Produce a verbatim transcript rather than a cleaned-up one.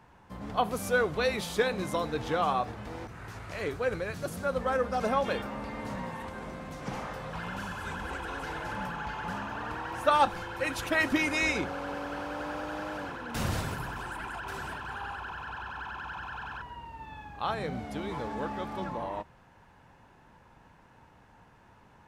Officer Wei Shen is on the job. Hey, wait a minute. That's another rider without a helmet. Stop! H K P D! I am doing the work of the law.